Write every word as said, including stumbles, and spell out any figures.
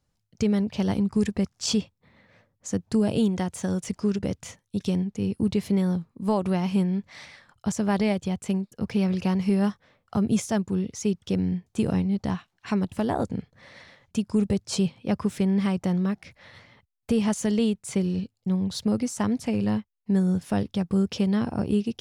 det, man kalder en gurbetçi. Så du er en, der er taget til gurbet igen. Det er udefineret, hvor du er henne. Og så var det, at jeg tænkte, okay, jeg vil gerne høre om Istanbul set gennem de øjne, der har måttet forlade den. De gurbetçi, jeg kunne finde her i Danmark. Det har så ledt til nogle smukke samtaler med folk, jeg både kender og ikke